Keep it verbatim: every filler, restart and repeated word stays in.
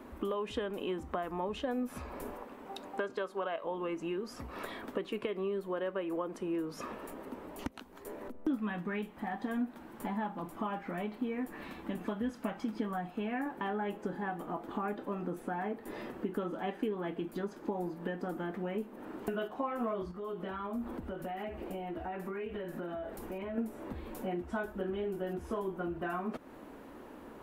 lotion is by Motions. That's just what I always use, but you can use whatever you want to use. This is my braid pattern. I have a part right here, and for this particular hair I like to have a part on the side because I feel like it just falls better that way. And the cornrows go down the back, and I braided the ends and tucked them in, then sewed them down.